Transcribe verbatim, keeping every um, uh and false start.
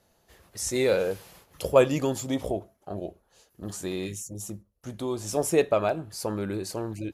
C'est euh, trois ligues en dessous des pros, en gros. Donc c'est c'est- c'est plutôt, c'est censé être pas mal, sans me le, sans me-